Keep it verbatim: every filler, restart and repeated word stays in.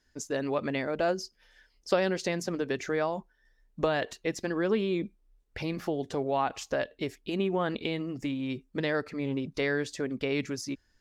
than what Monero does. So I understand some of the vitriol, but it's been really painful to watch that if anyone in the Monero community dares to engage with Z